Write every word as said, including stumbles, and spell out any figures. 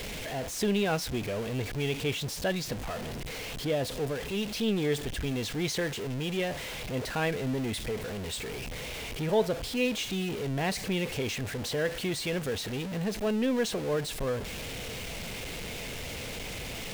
at SUNY Oswego in the Communication Studies Department. He has over eighteen years between his research in media and time in the newspaper industry. He holds a P H D in mass communication from Syracuse University and has won numerous awards for